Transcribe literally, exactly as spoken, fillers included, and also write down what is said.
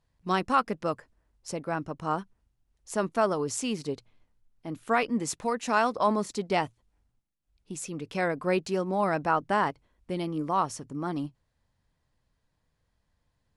"My pocketbook," said Grandpapa. "Some fellow has seized it, and frightened this poor child almost to death. He seemed to care a great deal more about that than any loss of the money."